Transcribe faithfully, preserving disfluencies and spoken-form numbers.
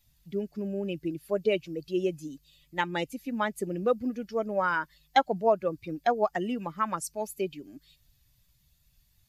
dunkunu ne mpenifo da adwumadie yedi na Maitifi Mantem ne mabunu dodo no a ekobɔ dompem ewo Aliyu Mahama Sports Stadium